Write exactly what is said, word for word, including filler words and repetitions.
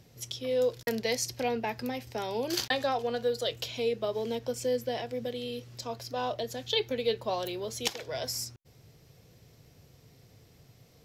It's cute. And this to put on the back of my phone. I got one of those like K bubble necklaces that everybody talks about. It's actually pretty good quality. We'll see if it rusts.